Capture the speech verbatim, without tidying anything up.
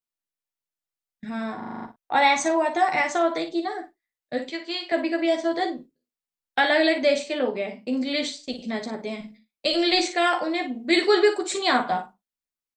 हाँ, और ऐसा हुआ था ऐसा होता है कि ना अ, क्योंकि कभी-कभी ऐसा होता है अलग-अलग देश के लोग हैं, इंग्लिश सीखना चाहते हैं। इंग्लिश का उन्हें बिल्कुल भी कुछ नहीं आता।